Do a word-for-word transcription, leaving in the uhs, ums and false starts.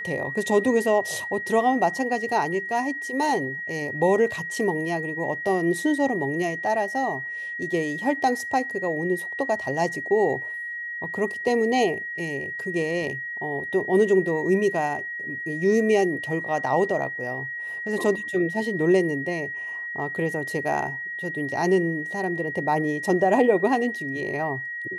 같아요. 그래서 저도 그래서 어, 들어가면 마찬가지가 아닐까 했지만 예, 뭐를 같이 먹냐 그리고 어떤 순서로 먹냐에 따라서 이게 이 혈당 스파이크가 오는 속도가 달라지고 어, 그렇기 때문에 예, 그게 어, 또 어느 정도 의미가 유의미한 결과가 나오더라고요. 그래서 저도 좀 사실 놀랬는데 어, 그래서 제가 저도 이제 아는 사람들한테 많이 전달하려고 하는 중이에요.